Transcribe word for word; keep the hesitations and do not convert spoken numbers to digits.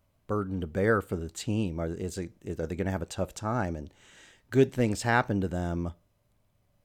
burden to bear for the team? Are, is it, are they going to have a tough time? And good things happen to them